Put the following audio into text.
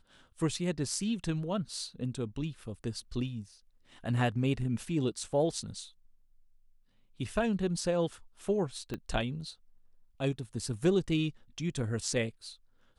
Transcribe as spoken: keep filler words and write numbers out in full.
for she had deceived him once into a belief of this please, and had made him feel its falseness. He found himself forced at times, out of the civility due to her sex,